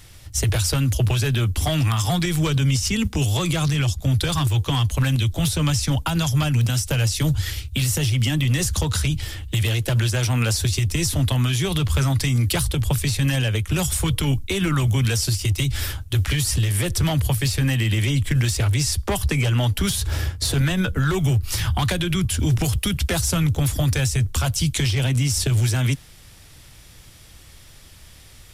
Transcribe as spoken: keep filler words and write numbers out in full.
Ces personnes proposaient de prendre un rendez-vous à domicile pour regarder leur compteur, invoquant un problème de consommation anormale ou d'installation. Il s'agit bien d'une escroquerie. Les véritables agents de la société sont en mesure de présenter une carte professionnelle avec leurs photos et le logo de la société. De plus, les vêtements professionnels et les véhicules de service portent également tous ce même logo. En cas de doute ou pour toute personne confrontée à cette pratique, Gérédis vous invite